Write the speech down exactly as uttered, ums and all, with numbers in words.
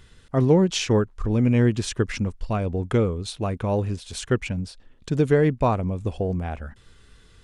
Our Lord's short preliminary description of Pliable goes, like all his descriptions, to the very bottom of the whole matter.